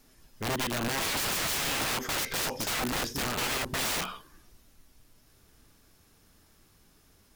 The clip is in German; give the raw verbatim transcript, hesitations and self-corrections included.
Wenn die Lamellen verstaubt sind, ist der Reibung nach.